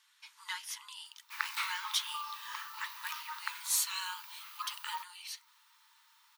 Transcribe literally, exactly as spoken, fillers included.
Wnaethon ni a'i gweld hi ac mae hi wir yn sâl gyda annwyd.